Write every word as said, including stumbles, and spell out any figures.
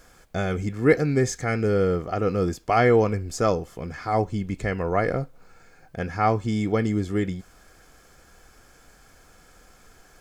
Um, he'd written this kind of, I don't know, this bio on himself on how he became a writer and how he, when he was really